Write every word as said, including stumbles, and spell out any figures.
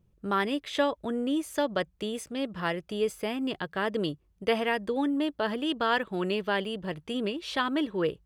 मानेकशॉ उन्नीस सौ बत्तीस में भारतीय सैन्य अकादमी, देहरादून में पहली बार होने वाली भर्ती में शामिल हुए।